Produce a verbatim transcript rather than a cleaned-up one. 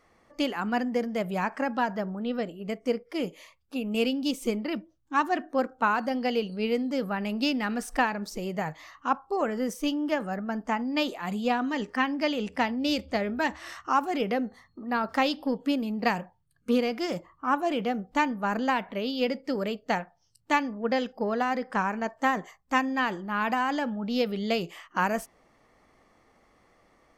அமர்ந்திருந்த வியாக்கிரபாத முனிவர் இடத்திற்கு நெருங்கி சென்று அவர் பொற்பாதங்களில் விழுந்து வணங்கி நமஸ்காரம் செய்தார். அப்பொழுது சிங்கவர்மன் தன்னை அறியாமல் கண்களில் கண்ணீர் தழும்ப அவரிடம் கை கூப்பி நின்றார். பிறகு அவரிடம் தன் வரலாற்றை எடுத்து உரைத்தார். தன் உடல் கோளாறு காரணத்தால் தன்னால் நாடாள முடியவில்லை. அரச